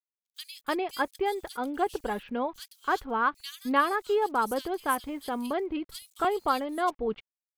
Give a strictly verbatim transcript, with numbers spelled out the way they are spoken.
અને અત્યંત અંગત પ્રશ્નો અથવા નાણાકીય બાબતો સાથે સંબંધિત કંઈ પણ ન પૂછવું.